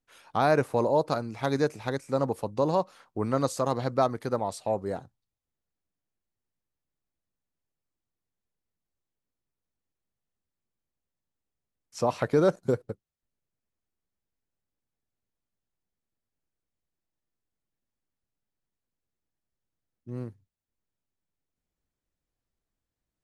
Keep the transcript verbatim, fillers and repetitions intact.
عارف ولا قاطع ان الحاجه ديت الحاجات اللي انا بفضلها، وان انا الصراحه بحب اعمل كده مع اصحابي يعني. صح كده. امم.